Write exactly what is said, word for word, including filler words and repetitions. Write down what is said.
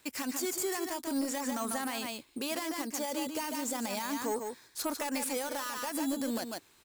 खान्थि थिरांथाफोरनि जाहोनाव जानाय बे रांखान्थियारि गाज्रि जानाया आंखौ सरकारनि सायाव रागा जोंहोदोंमोन।